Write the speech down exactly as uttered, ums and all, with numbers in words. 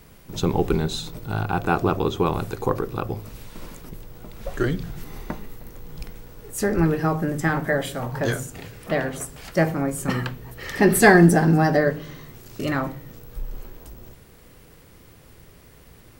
some openness uh, at that level as well, at the corporate level. Great. It certainly would help in the town of Parrishville, because yeah. there's definitely some concerns on whether, you know,